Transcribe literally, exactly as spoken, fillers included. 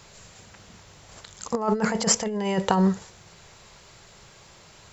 ладно хоть остальные там